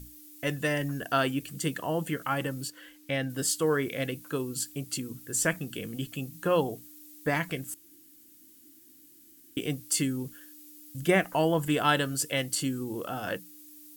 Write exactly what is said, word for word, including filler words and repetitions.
and then uh, you can take all of your items and the story, and it goes into the second game, and you can go back and forth into get all of the items and to uh,